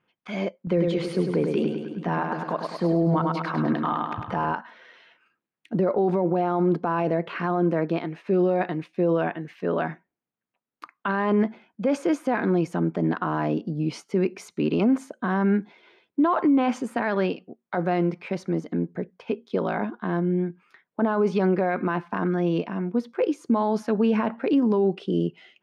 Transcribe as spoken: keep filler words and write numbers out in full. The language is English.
they're, they're just so busy that they've got so much coming up that they're overwhelmed by their calendar getting fuller and fuller and fuller. And this is certainly something I used to experience, um, not necessarily around Christmas in particular. Um, when I was younger, my family um, was pretty small, so we had pretty low-key